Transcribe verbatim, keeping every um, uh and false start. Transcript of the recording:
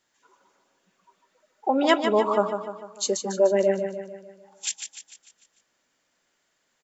У меня плохо, честно говоря.